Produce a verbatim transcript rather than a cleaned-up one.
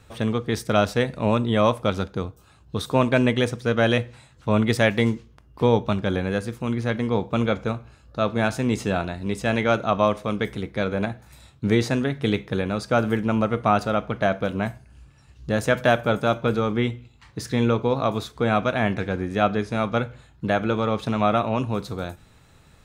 Option को किस तरह से ऑन या ऑफ़ कर सकते हो। उसको ऑन करने के लिए सबसे पहले फ़ोन की सेटिंग को ओपन कर लेना है। जैसे फ़ोन की सेटिंग को ओपन करते हो तो आपको यहाँ से नीचे जाना है। नीचे आने के बाद अबाउट फ़ोन पे क्लिक कर देना है, वर्जन पे क्लिक कर लेना है। उसके बाद बिल्ड नंबर पे पाँच बार आपको टैप करना है। जैसे आप टैप करते हो आपका जो भी स्क्रीन लॉक हो आप उसको यहाँ पर एंटर कर दीजिए। आप देख सकते हैं यहाँ पर डेवलपर ऑप्शन हमारा ऑन हो चुका है।